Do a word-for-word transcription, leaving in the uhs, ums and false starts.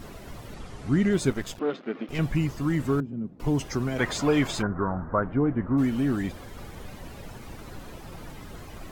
Readers have expressed that the M P three version of Post-Traumatic Slave Syndrome by Joy DeGruy Leary